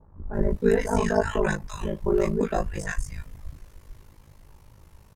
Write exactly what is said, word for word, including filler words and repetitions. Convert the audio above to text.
parecidos a un ratón de colonización.